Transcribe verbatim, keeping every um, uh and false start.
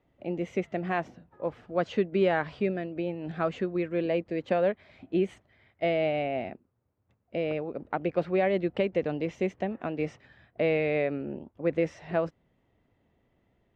in this system has of what should be a human being, how should we relate to each other, is uh, uh, because we are educated on this system, on this um, with this health